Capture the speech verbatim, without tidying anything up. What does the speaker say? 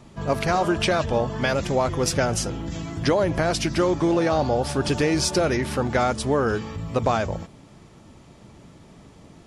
of Calvary Chapel, Manitowoc, Wisconsin. Join Pastor Joe Guglielmo for today's study from God's Word, the Bible.